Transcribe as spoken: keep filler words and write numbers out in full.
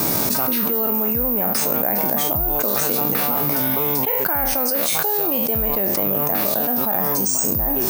Videolarıma yorum yapsanız arkadaşlar çok sevinirim. Hep karşınıza çıkan bir Demet Özdemir'den zaten karakteristinden